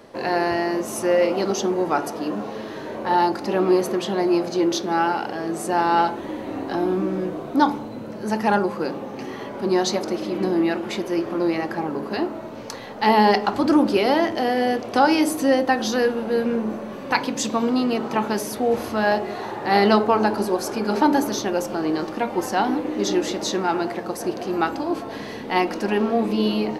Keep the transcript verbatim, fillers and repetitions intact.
z Januszem Głowackim, któremu jestem szalenie wdzięczna za, no, za karaluchy, ponieważ ja w tej chwili w Nowym Jorku siedzę i poluję na karaluchy. A po drugie, to jest także takie przypomnienie trochę słów Leopolda Kozłowskiego, fantastycznego skądinąd Krakusa, jeżeli już się trzymamy krakowskich klimatów, który mówi: